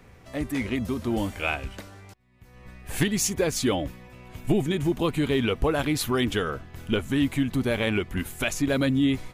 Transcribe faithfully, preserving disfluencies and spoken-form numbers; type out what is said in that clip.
intégré d'auto-ancrage. Félicitations! Vous venez de vous procurer le Polaris Ranger, le véhicule tout-terrain le plus facile à manier